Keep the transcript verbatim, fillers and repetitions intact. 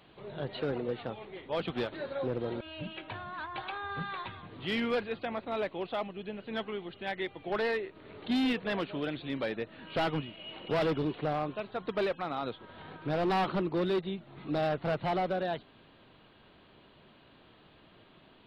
अच्छे होने भाई साहब, बहुत शुक्रिया, मेहरबानी। जी व्यूअर्स, इस टाइम असल एक और साहब मौजूद हैं, नसीम को भी पूछते हैं कि पकौड़े की इतने मशहूर हैं सलीम भाई दे। शाकुम जी। वालेकुम सलाम सर, सब तो पहले अपना नाम दसो। मेरा नाम अखन गोले जी, मैं साला दा रहा।